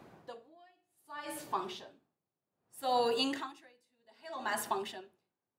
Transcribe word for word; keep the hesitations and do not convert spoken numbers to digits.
the void size function. So in contrary to the halo mass function,